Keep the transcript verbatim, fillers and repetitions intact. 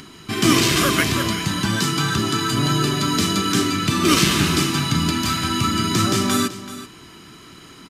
Perfect.